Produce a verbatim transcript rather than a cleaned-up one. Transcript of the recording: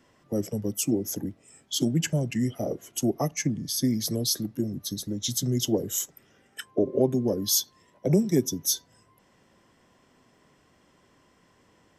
wife number two or three. So which mouth do you have to actually say he's not sleeping with his legitimate wife or otherwise? I don't get it.